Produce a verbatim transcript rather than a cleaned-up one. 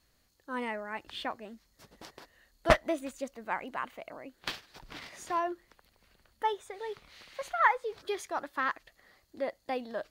I know, right? Shocking. But this is just a very bad theory. So, basically, for starters, you've just got the fact that they look